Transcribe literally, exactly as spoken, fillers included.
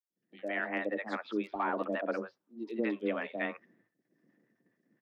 to be fair, handed it kind of squeezed by a little bit, but it was it didn't do anything.